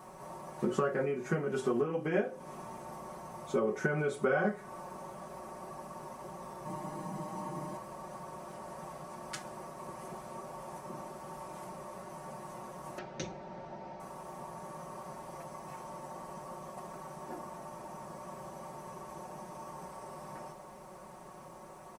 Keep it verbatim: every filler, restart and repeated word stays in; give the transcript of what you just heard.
Looks like I need to trim it just a little bit. So I will trim this back.